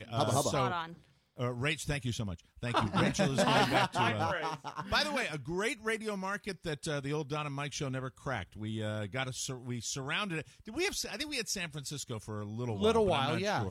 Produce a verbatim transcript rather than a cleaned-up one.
Uh, hubba, hubba. So, Spot on. Uh, Rach, thank you so much. Thank you. Rachel is going back to... Uh, by the way, a great radio market that uh, the old Don and Mike show never cracked. We uh, got a, sur- we surrounded it. Did we have? I think we had San Francisco for a little while. Little while, yeah. Sure.